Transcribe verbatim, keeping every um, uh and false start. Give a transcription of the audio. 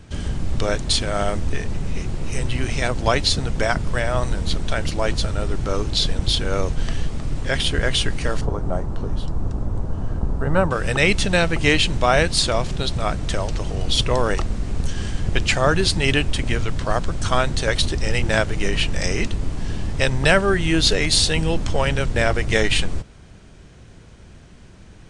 But uh, it, and you have lights in the background and sometimes lights on other boats, and so extra extra careful at night, please. Remember, an aid to navigation by itself does not tell the whole story. A chart is needed to give the proper context to any navigation aid, and never use a single point of navigation.